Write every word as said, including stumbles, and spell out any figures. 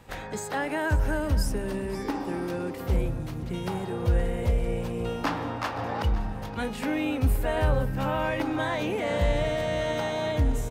As I got closer, the road faded away. My dream fell apart in my head.